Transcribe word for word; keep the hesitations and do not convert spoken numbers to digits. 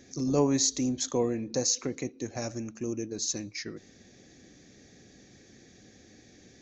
the lowest team score in Test cricket to have included a century.